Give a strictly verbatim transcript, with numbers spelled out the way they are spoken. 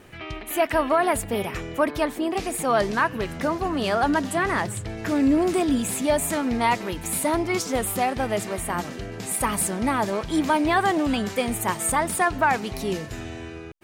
Se acabó la espera, porque al fin regresó el McRib Combo Meal a McDonald's, con un delicioso McRib sándwich de cerdo deshuesado, sazonado y bañado en una intensa salsa barbecue.